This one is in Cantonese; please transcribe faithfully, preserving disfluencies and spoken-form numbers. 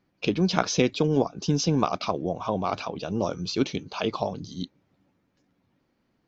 其中拆卸中環天星碼頭、皇后碼頭引來唔少團體抗議